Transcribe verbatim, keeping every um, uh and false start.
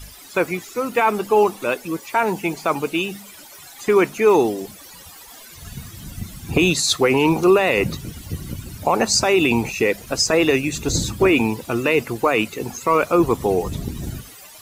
So if you threw down the gauntlet, you were challenging somebody to a duel. He's swinging the lead. On a sailing ship, a sailor used to swing a lead weight and throw it overboard.